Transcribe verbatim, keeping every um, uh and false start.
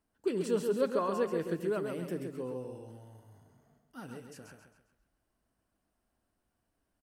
Quindi ci sono queste due cose che effettivamente dico, vabbè, cioè,